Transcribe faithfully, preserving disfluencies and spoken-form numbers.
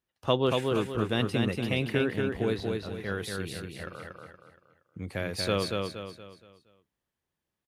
published, published for preventing, preventing the canker and poison of heresy and error. Okay, okay so, so, so, so